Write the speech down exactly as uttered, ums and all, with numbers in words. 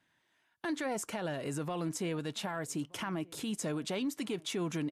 Andreas Keller is a volunteer with the charity Kame Kito, which aims to give children